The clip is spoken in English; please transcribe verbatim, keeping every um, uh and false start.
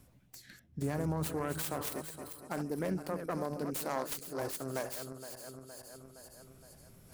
The animals were exhausted, and the men talked among themselves less and less.